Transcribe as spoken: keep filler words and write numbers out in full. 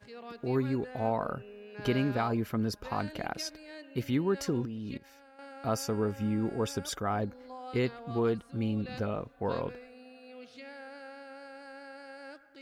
or you are getting value from this podcast, if you were to leave us a review or subscribe, it would mean the world.